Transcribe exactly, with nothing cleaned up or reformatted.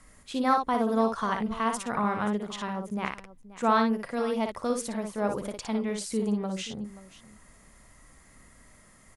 She knelt by the little cot and passed her arm under the child's neck, drawing the curly head close to her throat with a tender, soothing motion.